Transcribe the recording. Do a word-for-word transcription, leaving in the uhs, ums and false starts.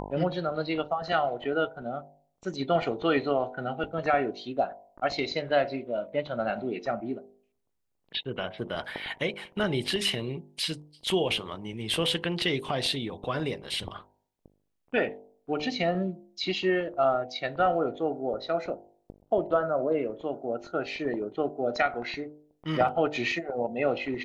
人工智能的这个方向，我觉得可能自己动手做一做，可能会更加有体感，而且现在这个编程的难度也降低了。是的，是的。哎，那你之前是做什么？你你说是跟这一块是有关联的，是吗？对，我之前其实呃前端我有做过销售，后端呢我也有做过测试，有做过架构师，嗯、然后只是我没有去